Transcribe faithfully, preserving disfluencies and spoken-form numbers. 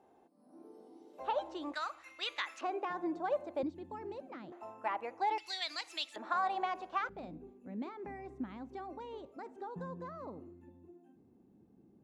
Hey, Jingle, we've got ten thousand toys to finish before midnight. Grab your glitter glue and let's make some holiday magic happen. Remember, smiles don't wait. Let's go, go, go.